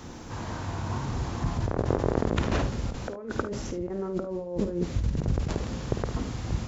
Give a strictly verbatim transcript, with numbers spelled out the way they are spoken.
только сиреноголовый